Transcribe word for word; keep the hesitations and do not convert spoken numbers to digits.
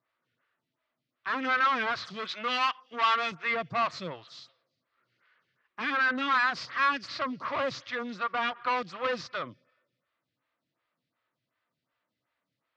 Ananias was not one of the apostles. Ananias had some questions about God's wisdom.